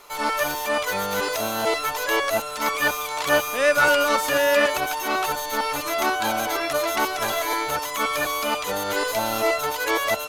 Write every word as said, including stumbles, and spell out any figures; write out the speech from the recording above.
E ballo se